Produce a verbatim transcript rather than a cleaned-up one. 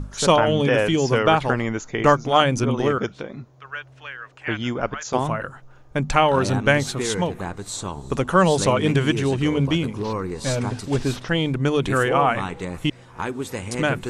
saw I'm only dead, the field so of battle, in this case dark lines really and blurs. The red flare of cannon, Are you Abbot Song? Fire, and towers and banks of smoke. Of Song, but the colonel saw individual human beings, and with his trained military Before eye, death, he I was the head of the